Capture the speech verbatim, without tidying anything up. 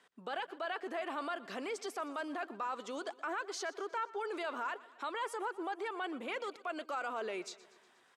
बरख बरख धरि हमर घनिष्ठ सम्बन्धक बावजूद अहाँक शत्रुतापूर्ण व्यवहार हमरा सभक मध्य मनभेद उत्पन्न कऽ रहल अछि।